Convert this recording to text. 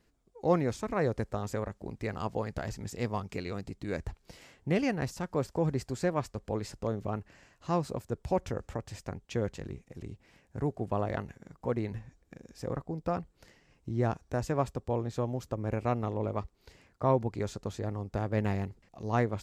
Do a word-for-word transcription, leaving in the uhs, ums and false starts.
on, jossa rajoitetaan seurakuntien avointa esimerkiksi evankeliointityötä. Neljä näistä sakoista kohdistui Sevastopolissa toimivaan House of the Potter Protestant Church, eli, eli Rukuvalajan kodin seurakuntaan. Ja tämä Sevastopol, niin se on Mustanmeren rannalla oleva kaupunki, jossa tosiaan on tämä Venäjän